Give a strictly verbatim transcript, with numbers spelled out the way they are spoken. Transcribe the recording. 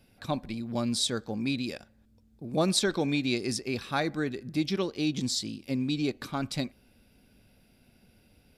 company, One Circle Media. One Circle Media is a hybrid digital agency and media content